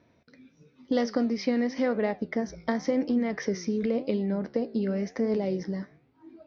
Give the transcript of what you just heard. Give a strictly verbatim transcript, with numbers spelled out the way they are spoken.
Las condiciones geográficas hacen inaccesible el norte y oeste de la isla.